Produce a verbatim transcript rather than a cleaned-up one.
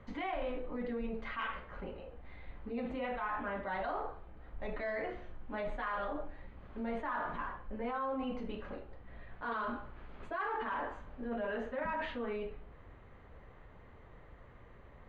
Today we're doing tack cleaning. You can see I've got my bridle, my girth, my saddle, and my saddle pad, and they all need to be cleaned. Um, saddle pads, you'll notice they're actually